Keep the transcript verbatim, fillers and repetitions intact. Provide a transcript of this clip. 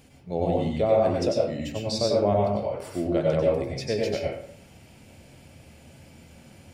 我而家喺鰂魚涌西灣台附近有停車場。